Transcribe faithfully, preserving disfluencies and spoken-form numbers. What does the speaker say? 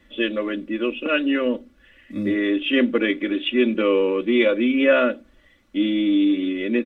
Hace noventa y dos años, mm. eh, siempre creciendo día a día, y en